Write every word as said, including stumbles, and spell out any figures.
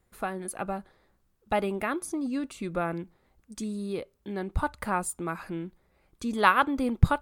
gefallen ist, aber bei den ganzen YouTubern, die einen Podcast machen, die laden den Podcast